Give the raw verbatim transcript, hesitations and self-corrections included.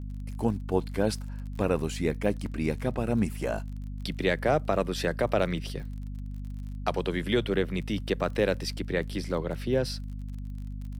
podcast παραδοσιακά κυπριακά παραμύθια. Κυπριακά παραδοσιακά παραμύθια. Από το βιβλίο του ερευνητή και πατέρα της κυπριακής λαογραφίας,